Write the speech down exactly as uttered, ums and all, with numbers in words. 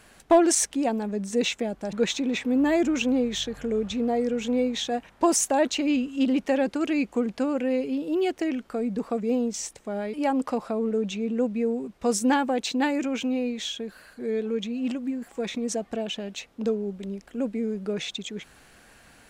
Polski, a nawet ze świata. Gościliśmy najróżniejszych ludzi, najróżniejsze postacie i, i literatury, i kultury, i, i nie tylko, i duchowieństwa. Jan kochał ludzi, lubił poznawać najróżniejszych ludzi i lubił ich właśnie zapraszać do Łubnik, lubił ich gościć.